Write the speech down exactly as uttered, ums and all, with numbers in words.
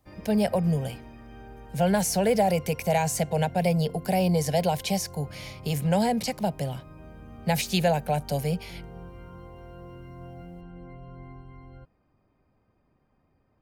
Úplně od nuly. Vlna solidarity, která se po napadení Ukrajiny zvedla v Česku, ji v mnohém překvapila. Navštívila Klatovy,